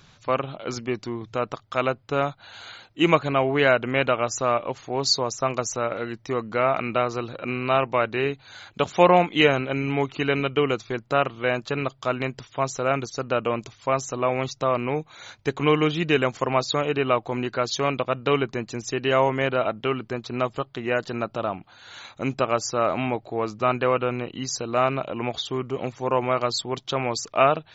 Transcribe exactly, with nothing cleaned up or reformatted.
far azbetu ta taqalata imakana wiyad medagasa afos wasangasa tiwaga andazal narbade da forum iyan an mokilan na dawlad filtar rancen qalin tfansala da sadda da tfansala wanstanu technologie de l'information et de la communication da dawlatin cediyawo meda ad-dawlatin afriqiya cin taram antagasa amma ko wasdan da wadan isalan al-maqsud an forum gas warchamos ar